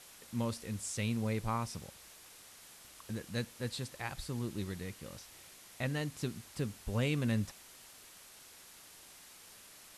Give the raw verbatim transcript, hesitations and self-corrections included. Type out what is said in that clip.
most insane way possible. That, that that's just absolutely ridiculous. And then to to blame an entire